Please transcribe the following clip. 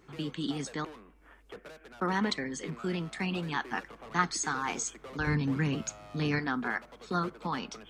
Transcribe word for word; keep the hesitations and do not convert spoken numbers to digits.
B P E is built. Parameters including training epoch, batch size, learning rate, layer number, float point,